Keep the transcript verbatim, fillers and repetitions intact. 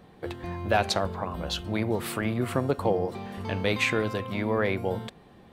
That's our promise. We will free you from the cold and make sure that you are able to